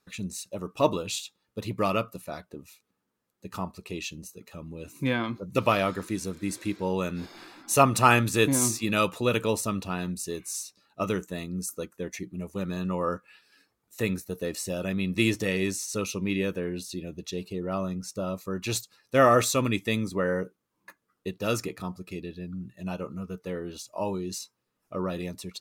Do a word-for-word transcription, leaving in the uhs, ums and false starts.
instructions ever published, but he brought up the fact of the complications that come with yeah. the, the biographies of these people. And sometimes it's, yeah. you know, political, sometimes it's other things like their treatment of women or things that they've said. I mean, these days, social media, there's, you know, the J K Rowling stuff, or just, there are so many things where it does get complicated. And, and I don't know that there's always a right answer to